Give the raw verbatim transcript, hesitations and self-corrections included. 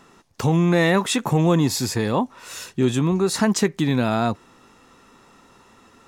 동네에 혹시 공원 있으세요? 요즘은 그 산책길이나